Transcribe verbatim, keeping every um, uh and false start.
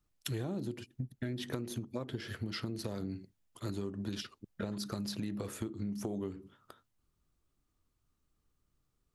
Ja, also du bist mir eigentlich ganz sympathisch, ich muss schon sagen. Also du bist schon ein ganz, ganz lieber für ein Vogel.